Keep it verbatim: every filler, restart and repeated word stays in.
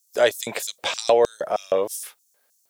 I think the power of